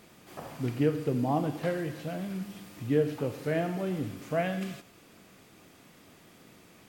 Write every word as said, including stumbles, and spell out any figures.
The gift of monetary things, the gift of family and friends,